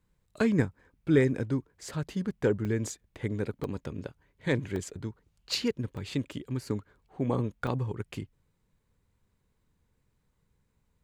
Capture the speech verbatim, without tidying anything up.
ꯑꯩꯅ ꯄ꯭ꯂꯦꯟ ꯑꯗꯨ ꯁꯥꯊꯤꯕ ꯇꯔꯕꯨꯂꯦꯟꯁ ꯊꯦꯡꯅꯔꯛꯄ ꯃꯇꯝꯗ ꯍꯦꯟ ꯔꯦꯁꯠ ꯑꯗꯨ ꯆꯦꯠꯅ ꯄꯥꯏꯁꯤꯟꯈꯤ ꯑꯃꯁꯨꯡ ꯍꯨꯃꯥꯡ ꯀꯥꯕ ꯍꯧꯔꯛꯈꯤ ꯫